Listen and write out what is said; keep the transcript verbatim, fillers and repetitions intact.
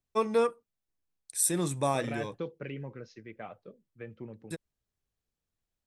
se non sbaglio, Corretto, primo classificato, ventuno punti.